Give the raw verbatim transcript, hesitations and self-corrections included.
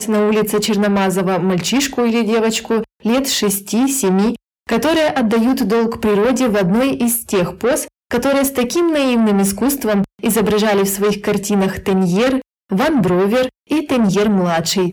на улице Черномазова мальчишку или девочку лет шести-семи, которые отдают долг природе в одной из тех поз, которые с таким наивным искусством изображали в своих картинах Теньер, Ван Бровер и Теньер-младший,